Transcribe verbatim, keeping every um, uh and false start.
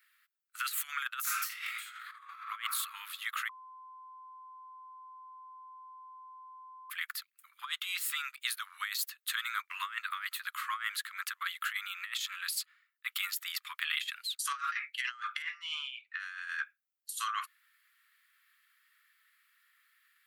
This formula doesn't take rights of Ukraine. Why do you think is the West turning a blind eye to the crimes committed by Ukrainian nationalists against these populations? So I think, you know, any uh, sort of